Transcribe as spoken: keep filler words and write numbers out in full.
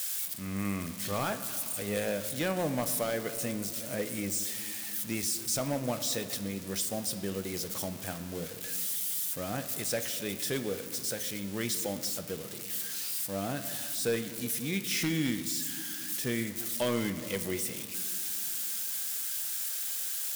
Mm. Right? Yeah. You know, one of my favourite things uh, is this. Someone once said to me, responsibility is a compound word. Right? It's actually two words. It's actually responsibility. Right? So if you choose to own everything,